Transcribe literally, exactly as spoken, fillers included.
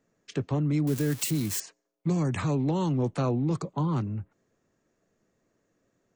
upon me with their teeth. Lord, how long wilt thou look on?